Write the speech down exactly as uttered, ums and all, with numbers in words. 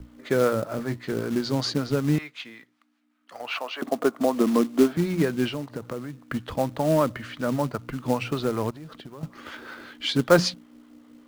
euh, avec euh, les anciens amis qui ont changé complètement de mode de vie. Il y a des gens que tu n'as pas vus depuis trente ans et puis finalement tu n'as plus grand chose à leur dire, tu vois. Je sais pas si